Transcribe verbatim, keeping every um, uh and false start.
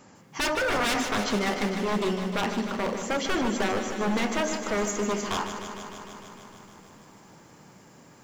Helping the less fortunate and building what he called social results were matters close to his heart.